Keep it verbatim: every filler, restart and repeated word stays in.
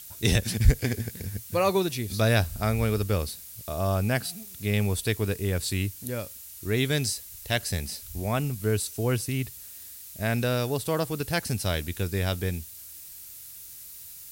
Yeah. But I'll go with the Chiefs. But yeah, I'm going with the Bills. Uh, next game, we'll stick with the A F C. Yeah. Ravens, Texans. One versus four seed. And uh, we'll start off with the Texans side because they have been